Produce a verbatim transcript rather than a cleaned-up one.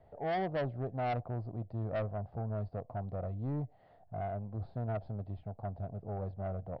All of those written articles that we do over on full noise dot com dot A U, uh, and we'll soon have some additional content with always motor dot